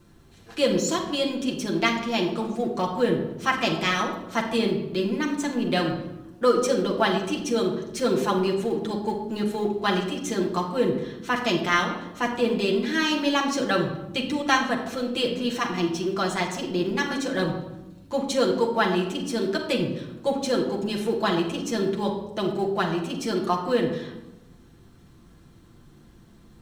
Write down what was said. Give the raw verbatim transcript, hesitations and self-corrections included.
Kiểm soát viên thị trường đang thi hành công vụ có quyền phạt cảnh cáo, phạt tiền đến năm trăm nghìn đồng. Đội trưởng đội quản lý thị trường, trưởng phòng nghiệp vụ thuộc Cục Nghiệp vụ Quản lý thị trường có quyền phạt cảnh cáo, phạt tiền đến hai mươi lăm triệu đồng, tịch thu tang vật phương tiện vi phạm hành chính có giá trị đến năm mươi triệu đồng. Cục trưởng Cục Quản lý thị trường cấp tỉnh, Cục trưởng Cục Nghiệp vụ Quản lý thị trường thuộc Tổng cục Quản lý thị trường có quyền